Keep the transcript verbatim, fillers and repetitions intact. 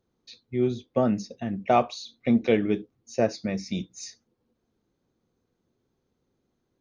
use buns and tops sprinkled with sesame seeds.